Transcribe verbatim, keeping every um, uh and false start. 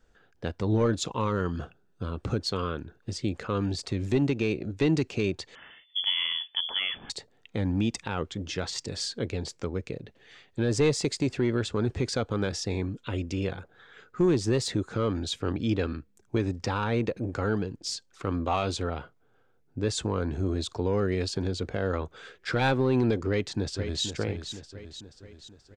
that the Lord's arm uh, puts on as he comes to vindicate, vindicate and mete out justice against the wicked. In Isaiah sixty-three, verse one, it picks up on that same idea. Who is this who comes from Edom with dyed garments from Basra? This one who is glorious in his apparel, traveling in the greatness of his strength.